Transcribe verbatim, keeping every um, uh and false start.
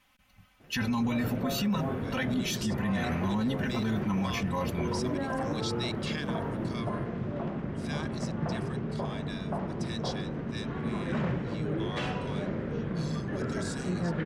Чернобыль и Фукусима — трагические примеры, но они преподают нам очень важную урок.